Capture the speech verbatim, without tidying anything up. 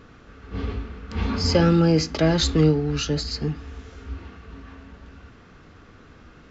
самые страшные ужасы